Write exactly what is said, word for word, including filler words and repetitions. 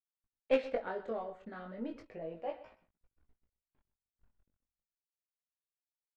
Echte Altoaufnahme mit Playback.